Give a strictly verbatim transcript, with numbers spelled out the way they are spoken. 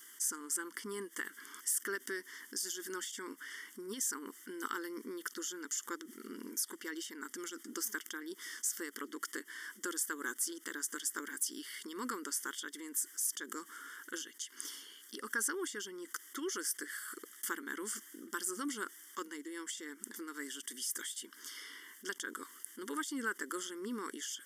są zamknięte. Sklepy z żywnością nie są, no ale niektórzy na przykład skupiali się na tym, że dostarczali swoje produkty do restauracji i teraz do restauracji ich nie mogą dostarczać, więc z czego żyć. I okazało się, że niektórzy z tych farmerów bardzo dobrze odnajdują się w nowej rzeczywistości. Dlaczego? No bo właśnie dlatego, że mimo iż